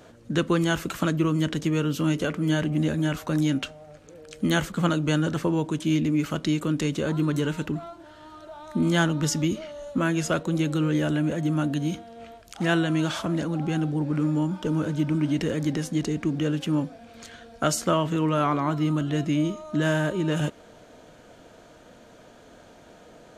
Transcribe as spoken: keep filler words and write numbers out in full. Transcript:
dëppoo ñaar fukki fan ak juróom-ñett ci weeru juin ci atum ñaari junni ak ñaar fukk ak ñeent ñaar fukki fan ak benn dafa bokk ci lim yu fàtt yi kon tey ci ajuma ji rafetul. ñaanu bés bi maa ngi sàkku njéggalul yàlla mi aji màgg ji yàlla mi nga xam ne amul benn buur bu dul moom te mooy aji dund ji te aji des ji tey tuub dellu ci moom. astaghfirullah al azim alladi laa ilaha